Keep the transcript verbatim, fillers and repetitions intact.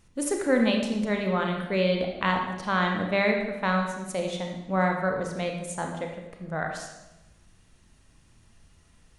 This occurred in eighteen thirty-one and created, at the time, a very profound sensation wherever it was made the subject of converse.